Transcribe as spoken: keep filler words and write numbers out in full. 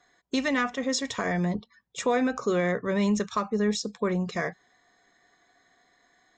Even after his retirement, Troy McClure remains a popular supporting character.